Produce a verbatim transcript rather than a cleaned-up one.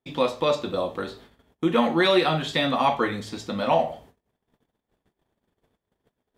C plus plus developers who don't really understand the operating system at all.